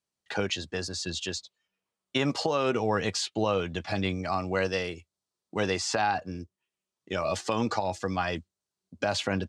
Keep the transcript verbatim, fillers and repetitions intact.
coaches' businesses just implode or explode depending on where they where they sat. And you know, a phone call from my best friend at